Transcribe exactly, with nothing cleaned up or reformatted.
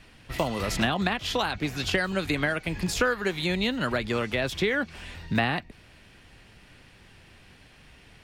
Phone with us now, Matt Schlapp. He's the chairman of the American Conservative Union and a regular guest here. Matt,